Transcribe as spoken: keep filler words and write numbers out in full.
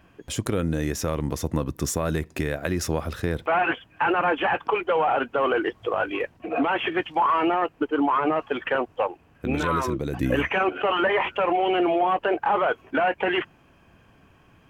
شكرا يسار، انبسطنا باتصالك. علي صباح الخير. فارس، أنا راجعت كل دوائر الدولة الأسترالية، ما شفت معاناة مثل معاناة الكنصل المجالس نعم. البلدية الكنصل لا يحترمون المواطن أبد، لا تلف